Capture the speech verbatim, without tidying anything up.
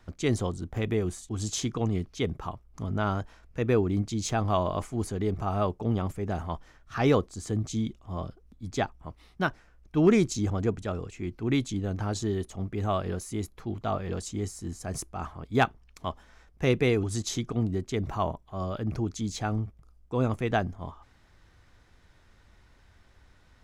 箭手只配备五十七公里的舰炮，那配备五零机枪、副射链炮，还有公羊飞弹，还有直升机一架。那独立级就比较有趣，独立级呢，它是从编号 L C S 二 到 L C S 三十八一样，配备五十七公里的舰炮、N 二 机枪、公羊飞弹。